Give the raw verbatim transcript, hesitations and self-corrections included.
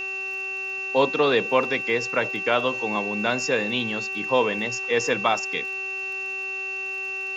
Otro deporte que es practicado con abundancia de niños y jóvenes es el básquet.